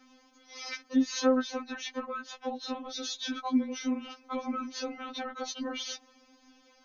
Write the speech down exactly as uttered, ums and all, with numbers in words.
These service centers provide support services to the commercial, government, and military customers.